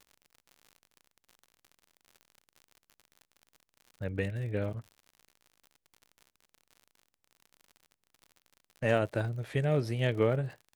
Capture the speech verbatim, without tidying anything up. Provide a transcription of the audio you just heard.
É bem legal. É, ela tá no finalzinho agora.